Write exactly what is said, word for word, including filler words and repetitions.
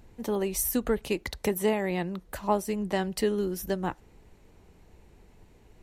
Italy super-kicked Kazarian, causing them to lose the match.